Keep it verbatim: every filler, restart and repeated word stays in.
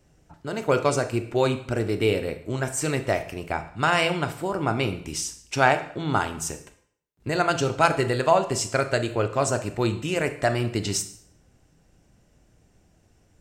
Non è qualcosa che puoi prevedere, un'azione tecnica, ma è una forma mentis, cioè un mindset. Nella maggior parte delle volte si tratta di qualcosa che puoi direttamente gestire.